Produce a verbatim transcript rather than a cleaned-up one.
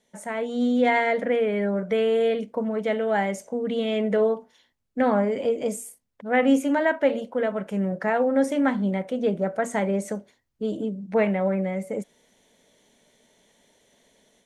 pasa ahí alrededor de él, cómo ella lo va descubriendo. No, e- e- es, rarísima la película porque nunca uno se imagina que llegue a pasar eso. Y, y buena, buena, es, es-